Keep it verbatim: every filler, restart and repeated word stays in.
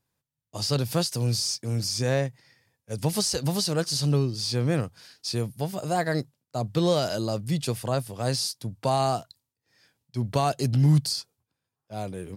Og så det første, hun, hun sagde, at hvorfor, hvorfor ser du altid sådan ud? Så siger jeg, mener du? Så siger jeg, hvorfor hver gang der er billeder eller videoer for dig for rejse, du bare, du bare et mood. Ja, det,